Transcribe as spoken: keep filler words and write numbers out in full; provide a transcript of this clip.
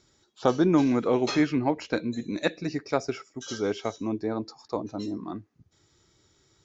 Verbindungen mit europäischen Hauptstädten bieten etliche klassische Fluggesellschaften und deren Tochterunternehmen an.